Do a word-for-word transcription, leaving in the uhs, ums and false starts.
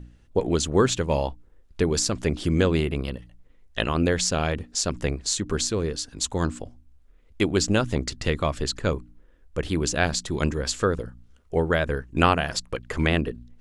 What was worst of all, there was something humiliating in it, and on their side, something supercilious and scornful. It was nothing to take off his coat, but he was asked to undress further, or rather, not asked but commanded,